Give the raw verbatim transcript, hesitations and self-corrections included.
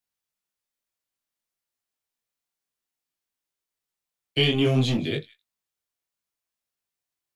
え、日本人で？